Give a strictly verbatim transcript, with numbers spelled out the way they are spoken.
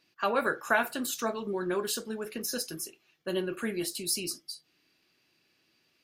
However, Crafton struggled more noticeably with consistency than in the previous two seasons.